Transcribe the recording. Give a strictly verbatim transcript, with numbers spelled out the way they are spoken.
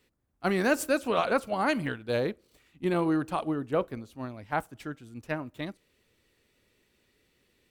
I mean, that's that's what I, that's why I'm here today. You know, we were taught, we were joking this morning, like half the churches in town canceled.